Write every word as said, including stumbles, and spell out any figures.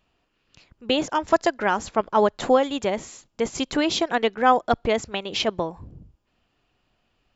Based on photographs from our tour leaders, the situation on the ground appears manageable.